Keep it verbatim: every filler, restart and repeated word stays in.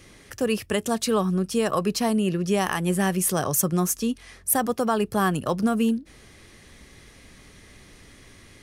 ktorých pretlačilo hnutie Obyčajní ľudia a nezávislé osobnosti, sabotovali plány obnovy,